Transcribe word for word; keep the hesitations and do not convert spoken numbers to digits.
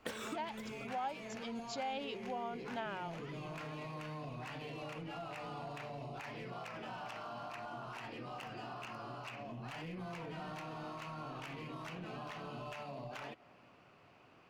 Get white in J one now.